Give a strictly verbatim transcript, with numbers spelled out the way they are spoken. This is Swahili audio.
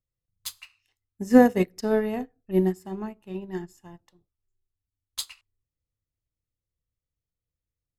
Ziwa Victoria lina samaki aina ya sato.